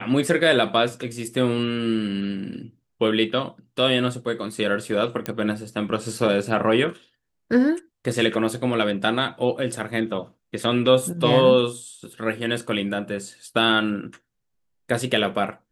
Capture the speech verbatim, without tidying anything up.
Muy cerca de La Paz existe un pueblito, todavía no se puede considerar ciudad porque apenas está en proceso de desarrollo, Ujú. que se le conoce como La Ventana o El Sargento, que son dos, Ya. dos regiones colindantes, están casi que a la par.